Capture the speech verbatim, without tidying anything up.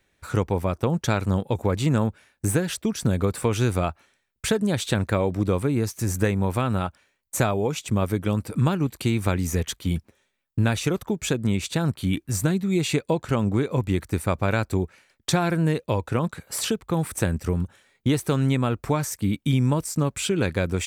chropowatą, czarną okładziną ze sztucznego tworzywa. Przednia ścianka obudowy jest zdejmowana. Całość ma wygląd malutkiej walizeczki. Na środku przedniej ścianki znajduje się okrągły obiektyw aparatu. Czarny okrąg z szybką w centrum. Jest on niemal płaski i mocno przylega do